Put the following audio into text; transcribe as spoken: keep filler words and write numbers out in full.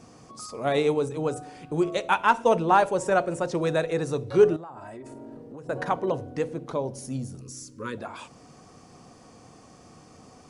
Right? It was, it was, it, I, I thought life was set up in such a way that it is a good life with a couple of difficult seasons, right?